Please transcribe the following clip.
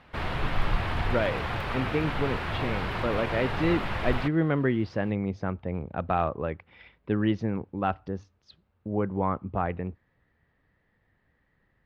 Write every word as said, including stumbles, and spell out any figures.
Right, and things wouldn't change. But like I did, I do remember you sending me something about like the reason leftists would want Biden